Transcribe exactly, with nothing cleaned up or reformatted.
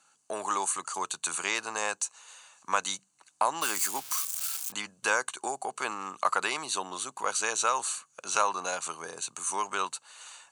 ongelooflijk grote tevredenheid. Maar die andere groep, die duikt ook op in academisch onderzoek waar zij zelf zelden naar verwijzen. Bijvoorbeeld